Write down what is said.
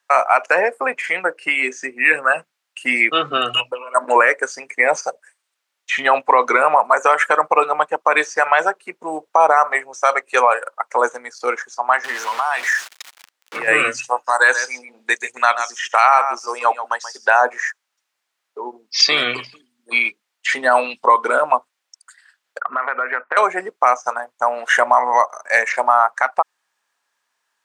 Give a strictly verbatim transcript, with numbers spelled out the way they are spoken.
Até refletindo aqui esse dia, né? Que uhum. quando eu era moleque, assim, criança, tinha um programa, mas eu acho que era um programa que aparecia mais aqui pro Pará mesmo, sabe? Aquela, aquelas emissoras que são mais regionais. E aí uhum. só aparece em determinados estados ou em algumas cidades. Eu, Sim. E tinha um programa, na verdade até hoje ele passa, né? Então chamava, é, chama Cata